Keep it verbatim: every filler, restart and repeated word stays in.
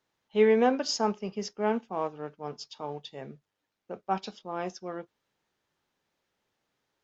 He remembered something his grandfather had once told him, that butterflies were a